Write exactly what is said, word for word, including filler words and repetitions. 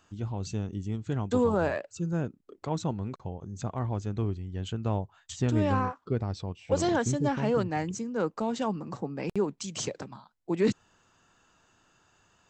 一号线已经非常不方便了。对现在高校门口，你像二号线都已经延伸到县里的对啊，各大校区了，我在想，已经现在还有会方便很多。南京的高校门口没有地铁的吗？我觉得